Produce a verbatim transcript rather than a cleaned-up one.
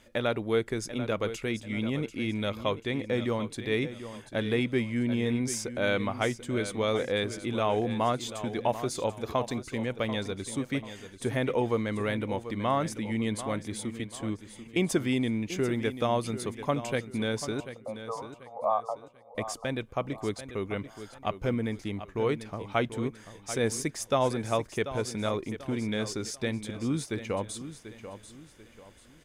Allied Workers Indaba Trade Union in uh, Gauteng earlier on today. Uh, Labour unions, um, Haitu as well as Ilao, marched to the office of the Gauteng Premier, Panyaza Lesufi, to hand over a memorandum of demands. The unions want Lesufi to intervene in ensuring that thousands of contract nurses, expanded public works program, are permanently employed. Haitu says six thousand healthcare personnel, including nurses, stand to lose their jobs.